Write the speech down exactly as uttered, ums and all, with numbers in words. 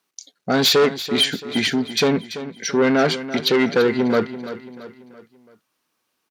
Hansek izutzen zuenaz hitz egitearekin bat.